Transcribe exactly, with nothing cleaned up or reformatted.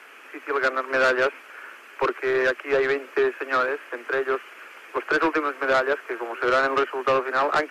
difícil ganar medallas porque aquí hay veinte señores, entre ellos los tres últimos medallas que, como se verá en el resultado final, han